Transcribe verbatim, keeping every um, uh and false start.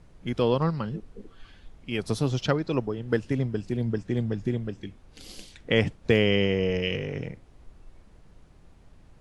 y todo normal. Y entonces esos chavitos los voy a invertir, invertir, invertir, invertir, invertir. Este...